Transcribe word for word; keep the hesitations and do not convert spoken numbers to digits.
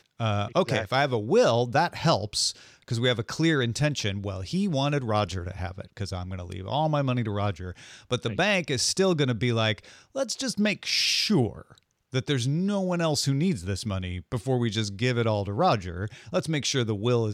Uh, exactly. Okay, if I have a will, that helps because we have a clear intention. Well, he wanted Roger to have it because I'm going to leave all my money to Roger. But the right. bank is still going to be like, let's just make sure that there's no one else who needs this money before we just give it all to Roger. Let's make sure the will is